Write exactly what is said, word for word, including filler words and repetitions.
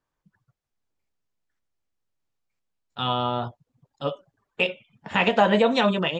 Ờ, ừ, cái hai cái tên nó giống nhau nhưng mà em